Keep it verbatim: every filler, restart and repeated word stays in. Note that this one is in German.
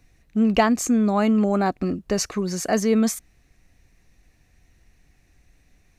einen ganzen neun Monaten des Cruises. Also ihr müsst